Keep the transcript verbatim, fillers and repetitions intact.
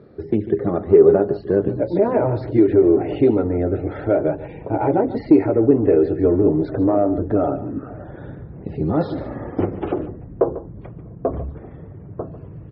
the thief to come up here without disturbing us. May I ask you to humour me a little further? I'd like to see how the windows of your rooms command the garden. If you must.